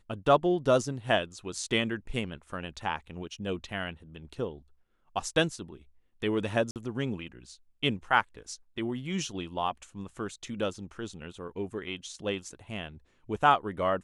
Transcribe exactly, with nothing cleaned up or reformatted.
A double dozen heads was standard payment for an attack in which no Terran had been killed. Ostensibly, they were the heads of the ringleaders. In practice, they were usually lopped from the first two dozen prisoners or overaged slaves at hand, without regard